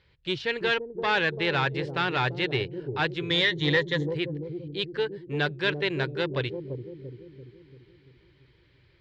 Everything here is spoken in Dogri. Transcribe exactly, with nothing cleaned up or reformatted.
किशनगढ़ भारत दे राजस्थान राज्य दे अजमेर जिले च स्थित इक नग्गर ते नग्गर परिषद